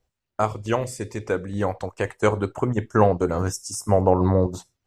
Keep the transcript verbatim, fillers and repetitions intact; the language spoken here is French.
Ardian s'est établi en tant qu'acteur de premier plan de l'investissement dans le monde.